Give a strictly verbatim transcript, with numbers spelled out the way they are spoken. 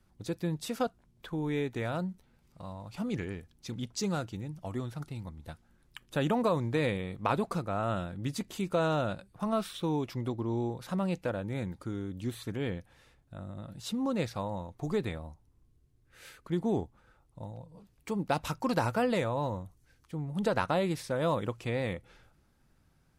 어쨌든 치사토에 대한 어, 혐의를 지금 입증하기는 어려운 상태인 겁니다. 자, 이런 가운데 마도카가 미즈키가 황화수소 중독으로 사망했다라는 그 뉴스를 어, 신문에서 보게 돼요. 그리고 어, 좀 나 밖으로 나갈래요. 좀 혼자 나가야겠어요. 이렇게